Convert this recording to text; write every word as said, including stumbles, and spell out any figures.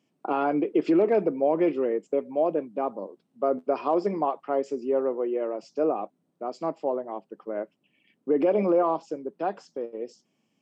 And if you look at the mortgage rates, they've more than doubled. But the housing prices year over year are still up. That's not falling off the cliff. We're getting layoffs in the tech space.